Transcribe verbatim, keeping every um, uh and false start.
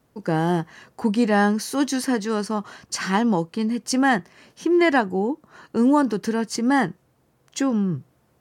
가 국이랑 소주 사주어서 잘 먹긴 했지만 힘내라고 응원도 들었지만 좀